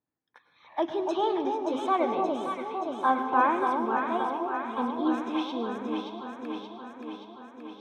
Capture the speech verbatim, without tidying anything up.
A contains the settlements of Barnes Market and East Sheen.